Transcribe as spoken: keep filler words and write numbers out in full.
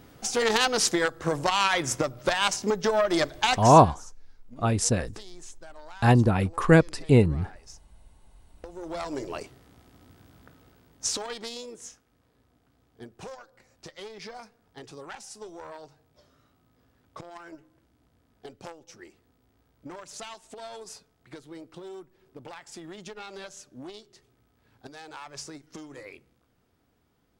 The Western Hemisphere provides the vast majority of excess. Ah, I said, and I crept in. Overwhelmingly. Soybeans and pork to Asia and to the rest of the world, corn and poultry. North-south flows, because we include the Black Sea region on this, wheat, and then obviously food aid.